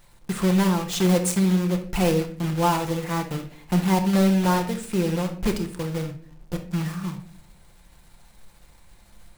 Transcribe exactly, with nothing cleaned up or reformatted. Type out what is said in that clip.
Before now she had seen him look pale and wild and haggard, and had known neither fear nor pity for him, but now...